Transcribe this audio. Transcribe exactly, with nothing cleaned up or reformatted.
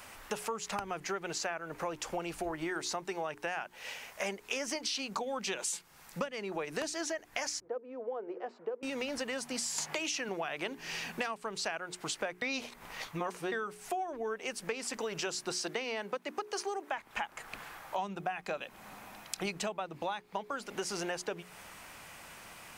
the first time I've driven a Saturn in probably twenty-four years, something like that. And isn't she gorgeous? But anyway, this is an S W one. The S W means it is the station wagon. Now, from Saturn's perspective, forward, it's basically just the sedan, but they put this little backpack on the back of it. You can tell by the black bumpers that this is an S W